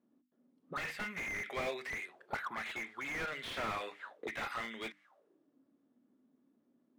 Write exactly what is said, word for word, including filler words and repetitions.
Mae Sandy wedi gweld hi ac mae hi wir yn sâl gyda anwyd.